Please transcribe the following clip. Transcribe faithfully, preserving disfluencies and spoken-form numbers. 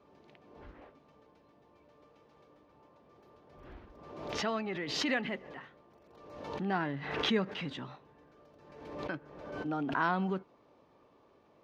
정의를 실현했다. 날 기억해줘. 넌 아무것도